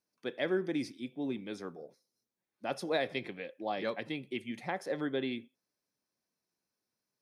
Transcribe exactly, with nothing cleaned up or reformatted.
but everybody's equally miserable. That's the way I think of it. Like, yep. I think if you tax everybody